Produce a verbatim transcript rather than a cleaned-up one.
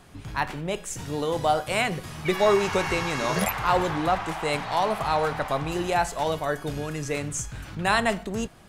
at Mix Global. And before we continue, no, I would love to thank all of our kapamilyas, all of our Komunizens na nag-tweet